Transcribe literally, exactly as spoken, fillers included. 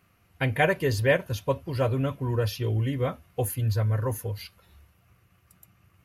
Encara que és verd es pot posar d'una coloració oliva o fins a marró fosc.